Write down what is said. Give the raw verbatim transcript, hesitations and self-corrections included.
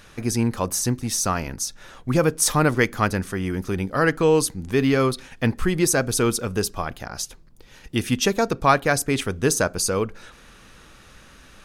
magazine called Simply Science. We have a ton of great content for you, including articles, videos, and previous episodes of this podcast. If you check out the podcast page for this episode,